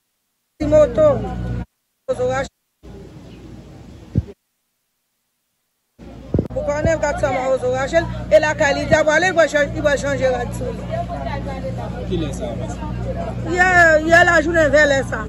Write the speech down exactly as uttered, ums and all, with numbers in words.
moto. Vous connaissez quatre cents euros Rachel et la qualité il va changer là-dessus. Qui est ça? Il y a la journée vers ça.